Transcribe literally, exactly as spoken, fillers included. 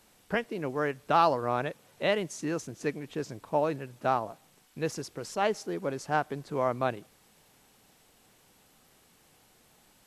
printing the word dollar on it, adding seals and signatures, and calling it a dollar. And this is precisely what has happened to our money.